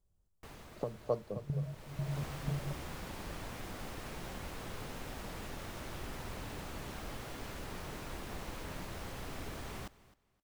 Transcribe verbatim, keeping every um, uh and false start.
اتفضل اتفضل.